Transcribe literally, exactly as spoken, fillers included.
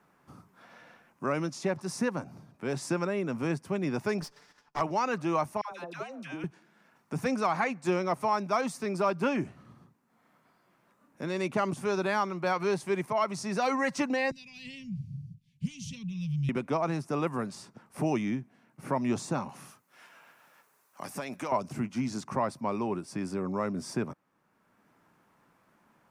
Romans chapter seven, verse seventeen and verse twenty. The things I want to do, I find I don't do. The things I hate doing, I find those things I do. And then he comes further down in about verse thirty-five. He says, "O wretched man that I am, who shall deliver me?" But God has deliverance for you from yourself. I thank God through Jesus Christ my Lord, it says there in Romans seven.